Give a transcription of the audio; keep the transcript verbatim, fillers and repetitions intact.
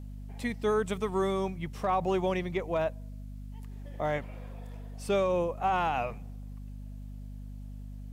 two-thirds of the room. You probably won't even get wet. All right. So, uh,